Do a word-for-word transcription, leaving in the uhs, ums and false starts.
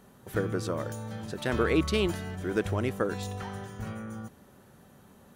Fair Bazaar, September eighteenth through the twenty-first.